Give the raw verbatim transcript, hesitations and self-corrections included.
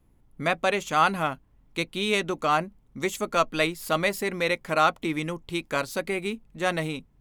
ਮੈਂ ਪਰੇਸ਼ਾਨ ਹਾਂ ਕਿ ਕੀ ਇਹ ਦੁਕਾਨ ਵਿਸ਼ਵ ਕੱਪ ਲਈ ਸਮੇਂ ਸਿਰ ਮੇਰੇ ਖ਼ਰਾਬ ਟੀਵੀ ਨੂੰ ਠੀਕ ਕਰ ਸਕੇਗੀ ਜਾਂ ਨਹੀਂ।